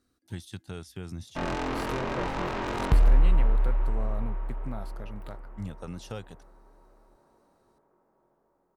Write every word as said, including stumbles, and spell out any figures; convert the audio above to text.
То есть это связано с чем? Распространение вот этого, ну, пятна, скажем так. Нет, а на человека это